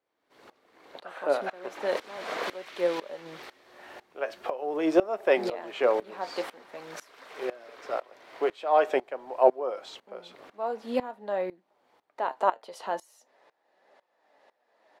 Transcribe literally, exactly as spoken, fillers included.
Was that like blood, guilt, and let's put all these other things yeah, on your shoulders. You have different things. Yeah, exactly. Which I think are, are worse, personally. Well, you have no. That that just has.